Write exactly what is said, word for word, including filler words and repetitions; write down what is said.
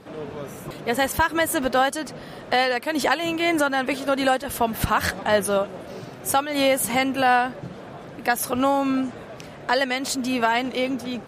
Das heißt, Fachmesse bedeutet, äh, da können nicht alle hingehen, sondern wirklich nur die Leute vom Fach, also Sommeliers, Händler, Gastronomen, alle Menschen, die Wein irgendwie